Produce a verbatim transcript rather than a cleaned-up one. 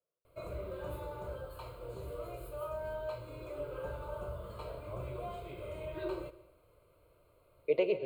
এটা কি